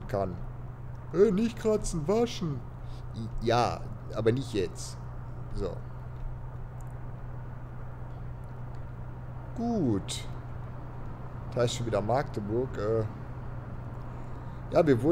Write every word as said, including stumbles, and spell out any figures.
kann. Äh, nicht kratzen, waschen. Ja, aber nicht jetzt. So. Gut. Da ist schon wieder Magdeburg. Äh ja, wir wurden